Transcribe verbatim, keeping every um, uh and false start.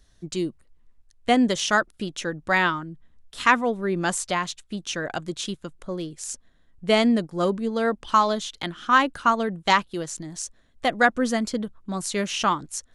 Duke, then the sharp-featured, brown, cavalry-mustached feature of the chief of police, then the globular, polished, and high-collared vacuousness that represented Monsieur Schantz,